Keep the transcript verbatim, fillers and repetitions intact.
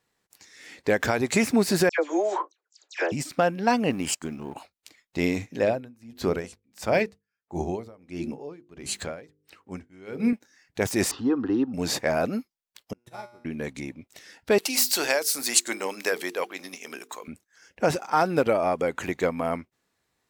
Der Katechismus ist ein Buch, da liest man lange nicht genug. Den lernen Sie zur rechten Zeit, Gehorsam gegen Obrigkeit, und hören, dass es hier im Leben muss Herrn und Tagelöhner geben. Wer dies zu Herzen sich genommen, der wird auch in den Himmel kommen. Das andere aber, Klicker mal,